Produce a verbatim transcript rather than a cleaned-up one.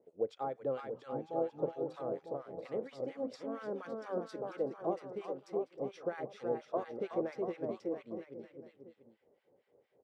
which I've done which multiple times. And every single time I start to get an uptick and traction, an uptick in activity,